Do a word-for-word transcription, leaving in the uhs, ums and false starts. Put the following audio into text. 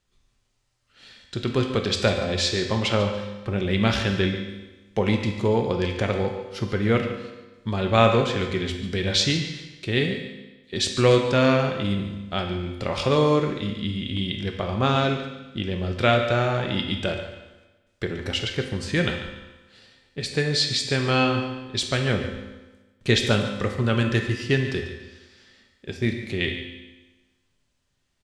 Tú te puedes protestar a ese, vamos a poner la imagen del político o del cargo superior malvado, si lo quieres ver así, que explota y, al trabajador y, y, y le paga mal y le maltrata y, y tal. Pero el caso es que funciona. Este sistema español, que es tan profundamente eficiente, es decir, que